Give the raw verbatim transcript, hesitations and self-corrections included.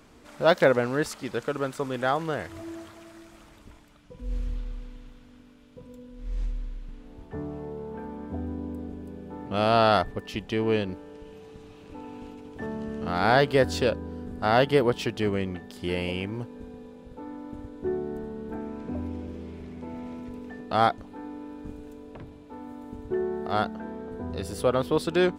That could have been risky. There could have been something down there. Ah, what you doing? I get you. I get what you're doing, game. Ah. Uh, is this what I'm supposed to do?